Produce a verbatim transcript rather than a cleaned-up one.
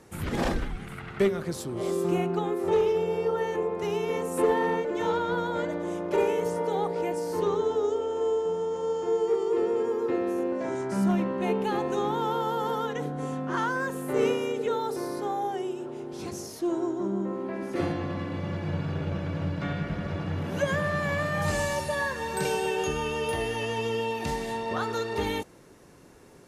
Ven a Jesús. Es que confío en ti, Señor, Cristo Jesús. Soy pecador, así yo soy, Jesús. Ven a mí cuando te